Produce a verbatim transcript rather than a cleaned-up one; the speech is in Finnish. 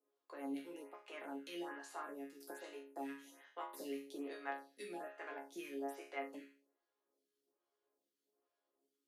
ja tulipa kerran elämäsarjat, jotka selittää lapsellekin ymmär- ymmärrettävällä kielellä sitä, että